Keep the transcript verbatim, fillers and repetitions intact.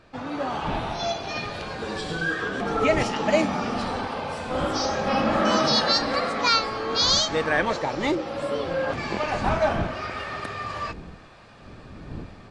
¿Tienes hambre? ¿Le traemos carne? Sí.